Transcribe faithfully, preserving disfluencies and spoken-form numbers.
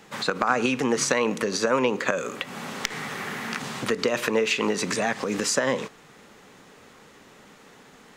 So by even the same, the zoning code, the definition is exactly the same.